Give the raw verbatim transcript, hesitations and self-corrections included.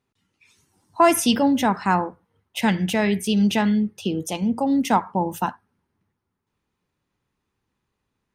開始工作後，循序漸進調整工作步伐